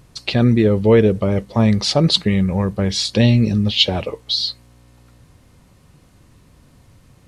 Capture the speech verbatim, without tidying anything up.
Can be avoided by applying sunscreen or by staying in the shadows.